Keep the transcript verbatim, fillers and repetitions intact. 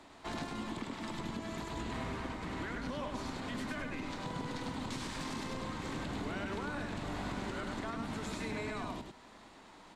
We're close. Keep steady. Well, well. You have come to see me off.